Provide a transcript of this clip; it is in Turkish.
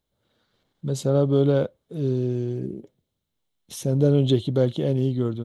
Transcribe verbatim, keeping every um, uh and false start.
Mesela böyle e, senden önceki belki en iyi gördüğün